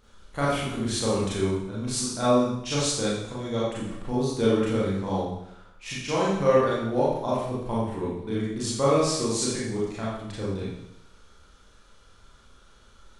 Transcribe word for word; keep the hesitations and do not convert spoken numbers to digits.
Catherine could be stolen too, and Missus Allen just then coming up to propose their returning home. She joined her and walked out of the pump room, leaving Isabella still sitting with Captain Tilney.